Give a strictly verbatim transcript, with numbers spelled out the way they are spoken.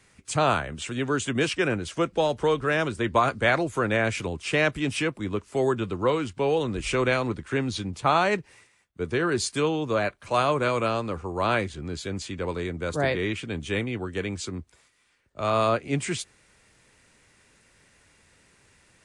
times for the University of Michigan and its football program as they b- battle for a national championship. We look forward to the Rose Bowl and the showdown with the Crimson Tide. But there is still that cloud out on the horizon, this N C double A investigation. Right. And, Jamie, we're getting some uh, interest.